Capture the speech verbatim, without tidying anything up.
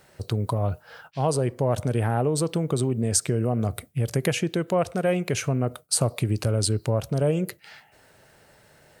A hazai partneri hálózatunk az úgy néz ki, hogy vannak értékesítő partnereink, és vannak szakkivitelező partnereink.